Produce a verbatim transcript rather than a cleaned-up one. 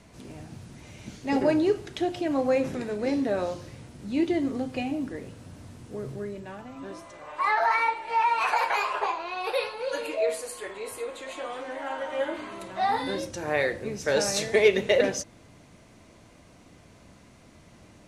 Yeah. Now, when you took him away from the window, you didn't look angry. Were, were you not angry? Look at your sister. Do you see what you're showing her how to do? No. I was tired and frustrated. Tired.